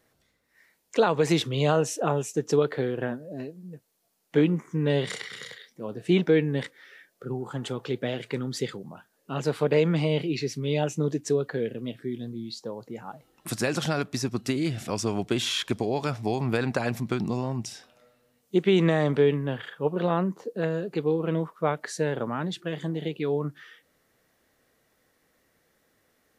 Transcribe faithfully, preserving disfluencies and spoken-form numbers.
Ich glaube, es ist mehr als, als dazugehören. Bündner oder viele Bündner brauchen schon ein bisschen Berge um sich herum. Also von dem her ist es mehr als nur dazugehören. Wir fühlen uns hier zu Hause. Erzähl doch schnell etwas über dich. Also, wo bist du geboren? Wo? In welchem Teil vom Bündnerland? Ich bin äh, im Bündner Oberland äh, geboren, aufgewachsen, romanisch sprechende Region.